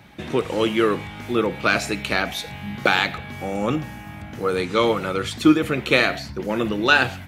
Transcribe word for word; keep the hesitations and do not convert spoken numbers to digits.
Put all your little plastic caps back on where they go. Now there's two different caps. The one on the left